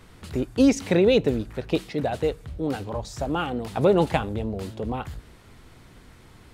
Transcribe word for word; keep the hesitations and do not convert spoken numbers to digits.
Iscrivetevi perché ci date una grossa mano. A voi non cambia molto, ma